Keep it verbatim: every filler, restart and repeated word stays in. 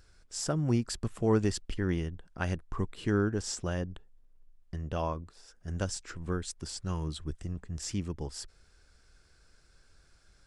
Some weeks before this period, I had procured a sled and dogs, and thus traversed the snows with inconceivable speed.